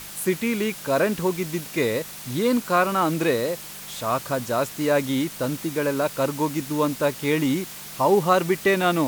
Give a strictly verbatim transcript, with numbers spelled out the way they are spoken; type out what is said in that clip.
ಸಿಟಿಲಿ ಕರೆಂಟ್ ಹೋಗಿದ್ದಿದ್ಕೆ ಏನ್ ಕಾರಣ ಅಂದ್ರೆ ಶಾಖ ಜಾಸ್ತಿಯಾಗಿ ತಂತಿಗಳೆಲ್ಲ ಕರ್ಗೋಗಿದ್ವು ಅಂತ ಕೇಳಿ ಹೌಹಾರ್ಬಿಟ್ಟೆ ನಾನು.